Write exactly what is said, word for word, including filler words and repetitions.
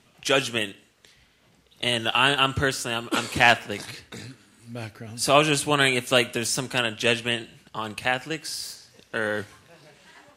judgment. And I, I'm personally, I'm, I'm Catholic. Background. So I was just wondering if like there's some kind of judgment on Catholics, or